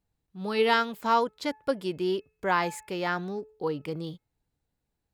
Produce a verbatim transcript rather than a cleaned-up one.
ꯃꯣꯏꯔꯥꯡ ꯐꯥꯎ ꯆꯠꯄꯒꯤꯗꯤ ꯄ꯭ꯔꯥꯏꯁ ꯀꯌꯥꯃꯨꯛ ꯑꯣꯏꯒꯅꯤ?